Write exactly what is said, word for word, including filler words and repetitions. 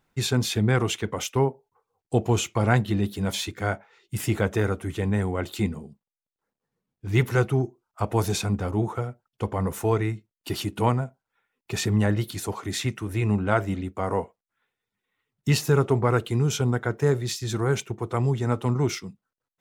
ήσαν σε μέρος σκεπαστό, όπως παράγγειλε και ναυσικά η θυγατέρα του γενναίου Αλκίνοου. Δίπλα του απόθεσαν τα ρούχα, το πανοφόρι και χιτώνα και σε μια λύκηθο χρυσή του δίνουν λάδι λιπαρό. Ύστερα τον παρακινούσαν να κατέβει στις ροές του ποταμού για να τον λούσουν,